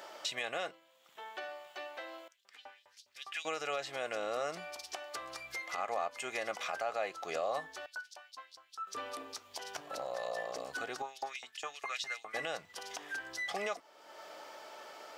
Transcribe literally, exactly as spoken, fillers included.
치면은 이쪽으로 들어가시면은 바로 앞쪽에는 바다가 있고요. 어, 그리고 이쪽으로 가시다 보면은 풍력